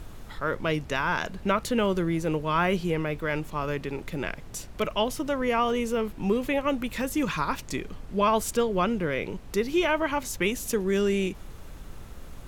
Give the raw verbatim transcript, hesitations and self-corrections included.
hurt my dad, not to know the reason why he and my grandfather didn't connect, but also the realities of moving on because you have to, while still wondering, did he ever have space to really